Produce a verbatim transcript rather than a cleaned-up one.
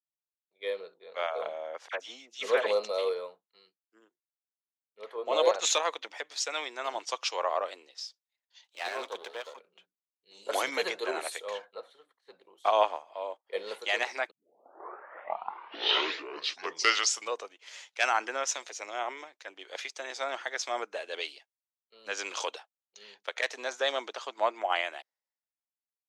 جامد، ف جامد آه. فدي دي نقطة فرقت مهمة كتير. أوي آه. إمم. إمم. نقطة مهمة وانا أوي برضه يعني الصراحه كنت بحب في ثانوي ان انا ما انساقش ورا اراء الناس، يعني انا نقطة كنت مهمة باخد فعلًا. إمم. نفس مهمه فكرة جدا على الدروس فكره. آه، نفس فكرة الدروس. اه اه يعني أنا يعني فاكر احنا ما تنساش بس النقطه دي، كان عندنا مثلا في ثانويه عامه كان بيبقى في تانية ثانوي حاجه اسمها ماده ادبيه إمم. لازم ناخدها، إمم. فكانت الناس دايما بتاخد مواد معينه،